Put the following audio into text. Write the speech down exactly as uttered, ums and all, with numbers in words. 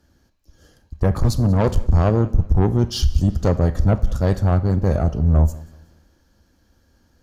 Der Kosmonaut Pawel Popowitsch blieb dabei knapp drei Tage in der Erdumlaufbahn.